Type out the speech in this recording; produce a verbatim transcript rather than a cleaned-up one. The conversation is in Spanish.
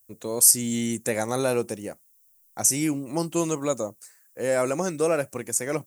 Entonces, si te ganas la lotería. Así, un montón de plata. Eh, hablemos en dólares porque sé que los